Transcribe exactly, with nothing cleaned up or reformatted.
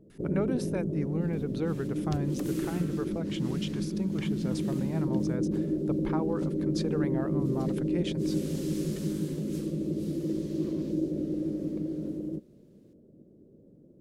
But notice that the learned observer defines the kind of reflection which distinguishes us from the animals as the power of considering our own modifications.